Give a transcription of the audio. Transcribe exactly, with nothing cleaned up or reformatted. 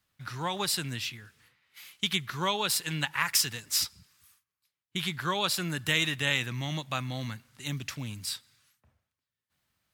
grow us in this year. He could grow us in the accidents. He could grow us in the day-to-day, the moment by moment, the in-betweens.